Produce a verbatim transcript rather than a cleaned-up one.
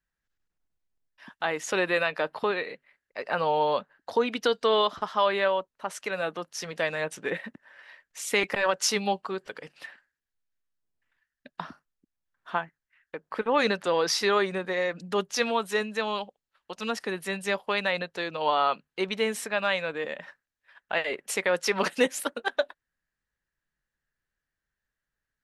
はい、それでなんか、恋、あの、恋人と母親を助けるのはどっちみたいなやつで、正解は沈黙とか言って。あ、はい。黒い犬と白い犬で、どっちも全然お、おとなしくて全然吠えない犬というのは、エビデンスがないので、はい、正解は沈黙です。